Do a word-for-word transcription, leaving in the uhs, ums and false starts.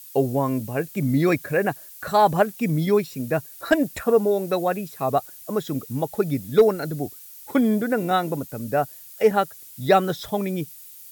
ꯑꯋꯥꯡ ꯚꯥꯔꯠꯀꯤ ꯃꯤꯑꯣꯏ ꯈꯔꯅ ꯈꯥ ꯚꯥꯔꯠꯀꯤ ꯃꯤꯑꯣꯏꯁꯤꯡꯗ ꯍꯟꯊꯕ ꯃꯑꯣꯡꯗ ꯋꯥꯔꯤ ꯁꯥꯕ ꯑꯃꯁꯨꯡ ꯃꯈꯣꯏꯒꯤ ꯂꯣꯟ ꯑꯗꯨꯕꯨ ꯍꯨꯟꯗꯨꯅ ꯉꯥꯡꯕ ꯃꯇꯝꯗ ꯑꯩꯍꯥꯛ ꯌꯥꯝꯅ ꯁꯥꯎꯅꯤꯡꯉꯤ꯫